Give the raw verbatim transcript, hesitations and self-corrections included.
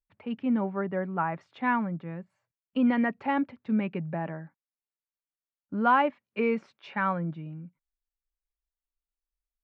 taking over their life's challenges in an attempt to make it better. Life is challenging.